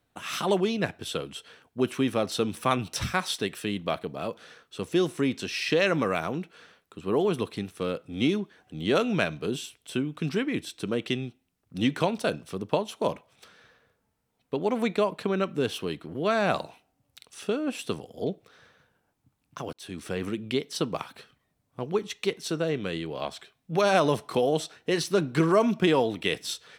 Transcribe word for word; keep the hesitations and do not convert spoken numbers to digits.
Halloween episodes, which we've had some fantastic feedback about. So feel free to share them around, because we're always looking for new and young members to contribute to making new content for the Pod Squad. But what have we got coming up this week? Well, first of all, our two favourite gits are back. And which gits are they, may you ask? Well, of course, it's the grumpy old gits